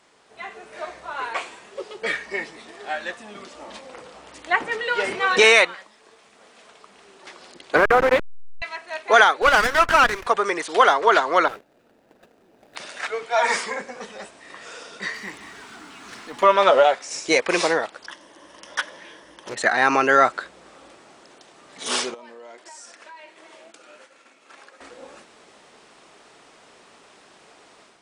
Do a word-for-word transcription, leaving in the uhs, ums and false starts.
Get us so fast. Alright, let him loose now. Let him loose yeah, now. Yeah, yeah. Hold on, hold on, let me record him a couple minutes. Hold on, hold on, hold on. You put him on the rocks. Yeah, put him on the rock. You say, I am on the rock. Use it on the rocks.